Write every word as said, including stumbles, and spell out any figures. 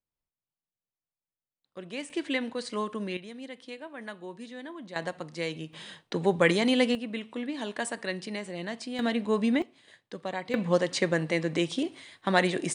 और गैस की फ्लेम को स्लो टू मीडियम ही रखिएगा, वरना गोभी जो है ना वो ज़्यादा पक जाएगी तो वो बढ़िया नहीं लगेगी बिल्कुल भी। हल्का सा क्रंचीनेस रहना चाहिए हमारी गोभी में, तो पराठे बहुत अच्छे बनते हैं। तो देखिए हमारी जो